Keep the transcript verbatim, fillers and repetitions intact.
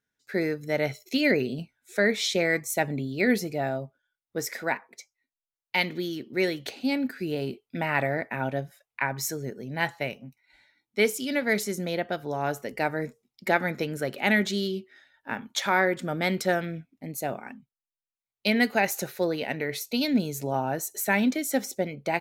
prove that a theory first shared seventy years ago was correct, and we really can create matter out of absolutely nothing. This universe is made up of laws that govern govern things like energy, um, charge, momentum, and so on. In the quest to fully understand these laws, scientists have spent decades